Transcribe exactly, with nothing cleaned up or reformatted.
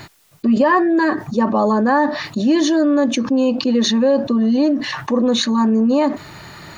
Туяннӑ, япалана йышӑ ӑннӑ чухне килӗшӗве туллин пурнӑҫланине